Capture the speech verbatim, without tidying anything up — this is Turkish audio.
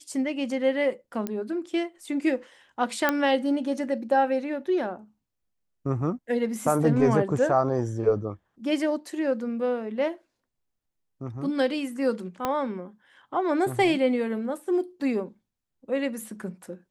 içinde gecelere kalıyordum ki. Çünkü akşam verdiğini gece de bir daha veriyordu ya. Hı hı. Öyle bir Sen de sistemi gece vardı. kuşağını izliyordun. Gece oturuyordum böyle. Hı hı. Bunları izliyordum, tamam mı? Ama Hı nasıl hı. eğleniyorum, nasıl mutluyum. Öyle bir sıkıntı.